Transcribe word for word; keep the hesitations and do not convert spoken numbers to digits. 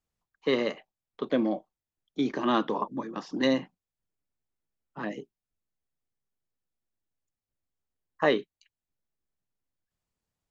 ええ、とてもいいかなとは思いますね。はい。はい。